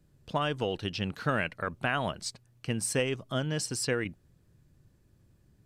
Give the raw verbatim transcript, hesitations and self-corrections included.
Supply voltage and current are balanced, can save unnecessary